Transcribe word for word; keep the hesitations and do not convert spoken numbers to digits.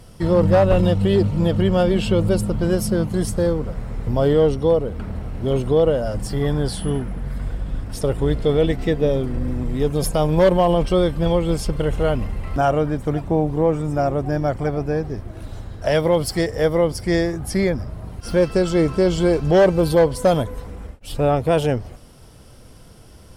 Organa ne, pri, ne prima više od dvesta pedeset do trista eura. Ma još gore, još gore, a cijene su strahovito velike da jednostavno normalan čovjek ne može da se prehrani. Narod je toliko ugrožen, narod nema hleba da jede. Evropske, evropske cijene, sve teže i teže, borba za opstanak. Šta da vam kažem,